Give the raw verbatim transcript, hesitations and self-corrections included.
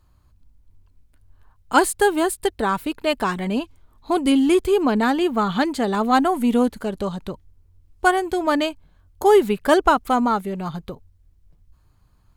અસ્તવ્યસ્ત ટ્રાફિકને કારણે હું દિલ્હીથી મનાલી વાહન ચલાવવાનો વિરોધ કરતો હતો, પરંતુ મને કોઈ વિકલ્પ આપવામાં આવ્યો ન હતો.